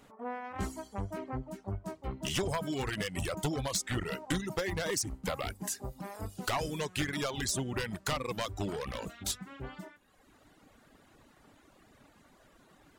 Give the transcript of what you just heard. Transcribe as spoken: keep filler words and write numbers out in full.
Juha Vuorinen ja Tuomas Kyrö ylpeinä esittävät kaunokirjallisuuden karvakuonot.